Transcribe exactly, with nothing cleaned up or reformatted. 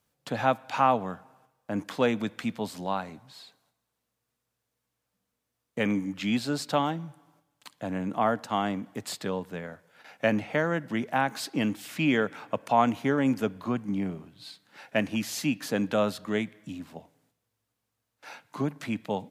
to have power and play with people's lives. In Jesus' time and in our time, it's still there. And Herod reacts in fear upon hearing the good news, and he seeks and does great evil. Good people